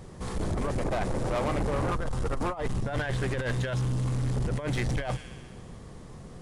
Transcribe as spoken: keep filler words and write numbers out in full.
I'm looking back, so I want to go a little bit to the right, so I'm actually going to adjust the bungee strap